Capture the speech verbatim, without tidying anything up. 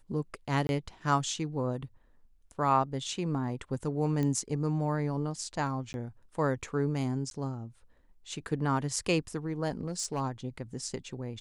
look at it how she would, throb as she might with a woman's immemorial nostalgia for a true man's love. She could not escape the relentless logic of the situation.